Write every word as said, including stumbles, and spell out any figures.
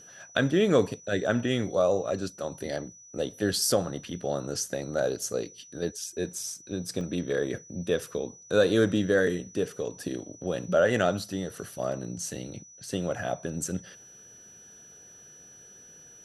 I'm doing okay. Like I'm doing well. I just don't think I'm like there's so many people in this thing that it's like it's it's it's gonna be very difficult. Like it would be very difficult to win. But you know, I'm just doing it for fun and seeing seeing what happens. And